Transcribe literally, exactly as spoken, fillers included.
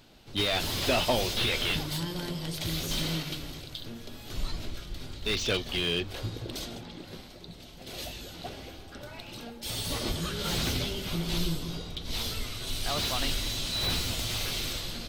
Yeah, the whole chicken. An ally has been slain. They're so good. That was funny.